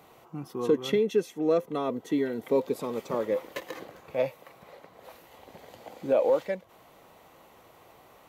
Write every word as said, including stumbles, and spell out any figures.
So good. Change this left knob until you're in focus on the target. Okay. Is that working?